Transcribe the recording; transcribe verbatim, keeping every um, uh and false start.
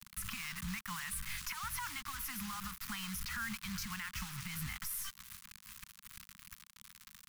kid, Nicholas. Tell us how Nicholas's love of planes turned into an actual business.